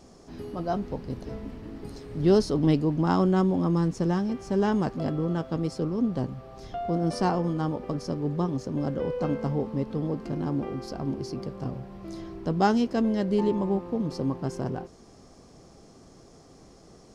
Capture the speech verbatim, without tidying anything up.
Magampo kita. Diyos, ug may gugmao namo nga man sa langit, salamat nga aduna kami sulundan. Kung unsaon namo pagsagubang sa mga daotang taho, may tungod ka namo ug sa among isigataw. Tabangi kami nga dili maghukom sa makasala.